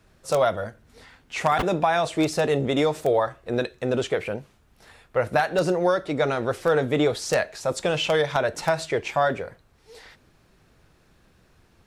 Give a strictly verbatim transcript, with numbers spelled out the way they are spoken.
whatsoever, try the BIOS reset in video four in the, in the description. But if that doesn't work, you're going to refer to video six. That's going to show you how to test your charger.